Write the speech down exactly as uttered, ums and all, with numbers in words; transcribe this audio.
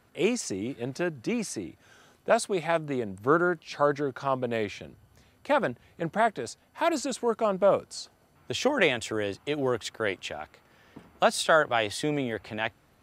A C into D C. Thus we have the inverter-charger combination. Kevin, in practice, how does this work on boats? The short answer is it works great, Chuck. Let's start by assuming you're connected